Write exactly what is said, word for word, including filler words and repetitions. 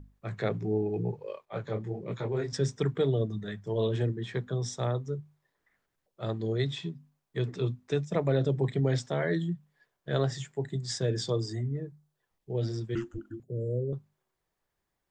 acabou, acabou, acabou a gente se atropelando, né? Então ela geralmente fica cansada à noite. Eu, eu tento trabalhar até um pouquinho mais tarde. Ela assiste um pouquinho de série sozinha, ou às vezes vejo com ela.